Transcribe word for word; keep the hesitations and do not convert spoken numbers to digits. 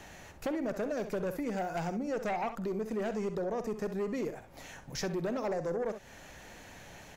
كلمة أكد فيها أهمية عقد مثل هذه الدورات التدريبية، مشددا على ضرورة